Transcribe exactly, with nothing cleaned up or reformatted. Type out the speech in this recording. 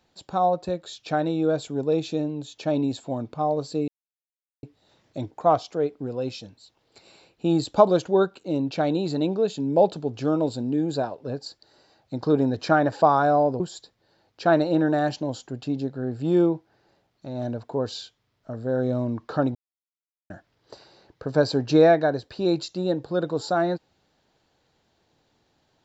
politics, China-U S relations, Chinese foreign policy, and cross-strait relations. He's published work in Chinese and English in multiple journals and news outlets, including the China File, the Post, China International Strategic Review, and, of course, our very own Carnegie. Professor Jia got his P H D in political science